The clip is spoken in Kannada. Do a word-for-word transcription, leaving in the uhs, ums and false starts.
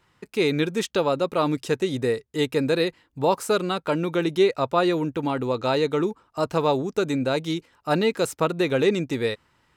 ಕ್ಕೆ ನಿರ್ದಿಷ್ಟವಾದ ಪ್ರಾಮುಖ್ಯತೆ ಇದೆ, ಏಕೆಂದರೆ ಬಾಕ್ಸರ್ನ ಕಣ್ಣುಗಳಿಗೇ ಅಪಾಯ ಉಂಟುಮಾಡುವ ಗಾಯಗಳು ಅಥವಾ ಊತದಿಂದಾಗಿ ಅನೇಕ ಸ್ಪರ್ಧೆಗಳೇ ನಿಂತಿವೆ.